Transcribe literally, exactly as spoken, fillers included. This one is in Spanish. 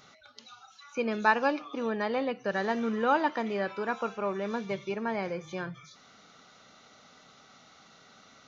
Sin embargo, el Tribunal Electoral anuló la candidatura por problemas de firma de adhesión.